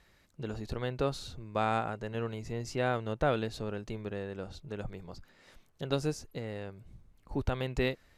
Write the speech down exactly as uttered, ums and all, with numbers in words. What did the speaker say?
de los instrumentos va a tener una incidencia notable sobre el timbre de los, de los mismos. Entonces, eh, justamente